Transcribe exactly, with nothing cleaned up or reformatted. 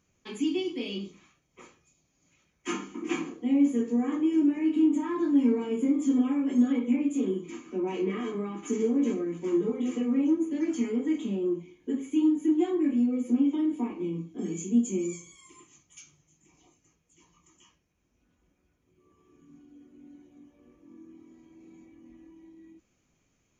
T V B. There is a brand new American Dad on the horizon tomorrow at nine thirty. But right now we're off to Mordor for Lord of the Rings, The Return of the King, with scenes some younger viewers may find frightening on I T V two.